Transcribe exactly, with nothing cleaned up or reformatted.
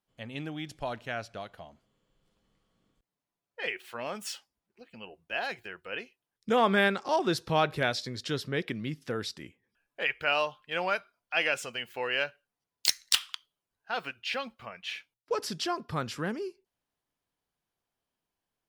and in the weeds podcast dot com. Hey, Franz. Looking a little bag there, buddy. No, man, all this podcasting's just making me thirsty. Hey, pal, you know what? I got something for you. Have a junk punch. What's a junk punch, Remy?